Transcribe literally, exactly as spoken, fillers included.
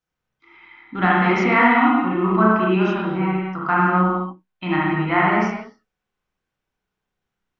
Durante ese año, el grupo adquirió solidez, tocando en actividades